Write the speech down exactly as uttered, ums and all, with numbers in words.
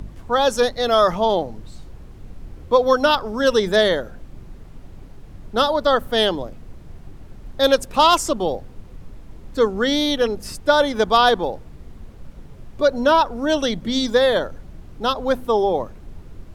present in our homes, but we're not really there. Not with our family. And it's possible to read and study the Bible, but not really be there, not with the Lord.